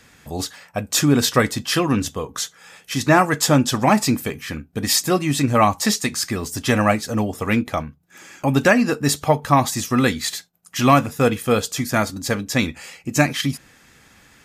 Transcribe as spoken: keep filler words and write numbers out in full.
novels and two illustrated children's books. She's now returned to writing fiction, but is still using her artistic skills to generate an author income. On the day that this podcast is released, July the thirty-first, two thousand seventeen, it's actually